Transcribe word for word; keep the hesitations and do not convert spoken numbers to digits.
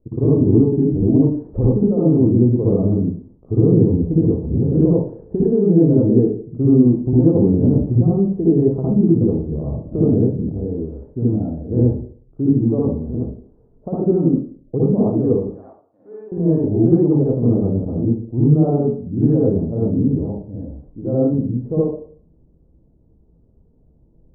그런 노력들이 결국은 저출산으로 이어질 거라는 그런 내용이 책이었거든요. 그래서 세대전쟁이라는 게 그 문제가 뭐냐면 지상시대의 사기극이라고 제가 표현을 했습니다. 네, 그 이유가 뭐냐면 사실은 어디서 알죠? 스웨덴의 노벨 경제학상을 가진 사람이 군나를 미르자라는 사람이 있는데요. 이 사람이 이천